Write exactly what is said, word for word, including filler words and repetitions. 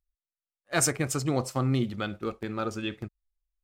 ezerkilencszáznyolcvannégyben történt már az egyébként